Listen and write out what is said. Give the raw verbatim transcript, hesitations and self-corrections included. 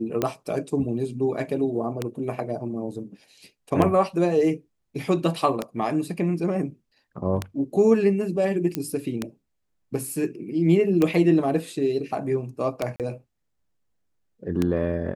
الراحه بتاعتهم ونزلوا اكلوا وعملوا كل حاجه هم عاوزينها. فمره حلو. واحده بقى ايه، الحوت ده اتحرك مع انه ساكن من زمان، اه. وكل الناس بقى هربت للسفينه. بس مين الوحيد اللي معرفش يلحق بيهم؟ تتوقع كده؟ ال-